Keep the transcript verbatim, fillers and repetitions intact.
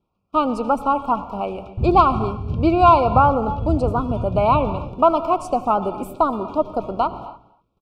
Hancı basar kahkahayı. İlahi, bir rüyaya bağlanıp bunca zahmete değer mi? Bana kaç defadır İstanbul Topkapı'da